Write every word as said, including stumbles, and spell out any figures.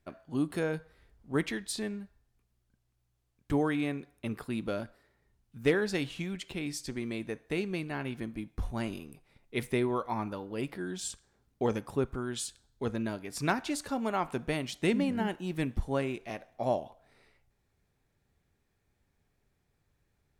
Luka, Richardson, Dorian, and Kleber, there's a huge case to be made that they may not even be playing if they were on the Lakers or the Clippers or the Nuggets. Not just coming off the bench, they may mm-hmm. not even play at all.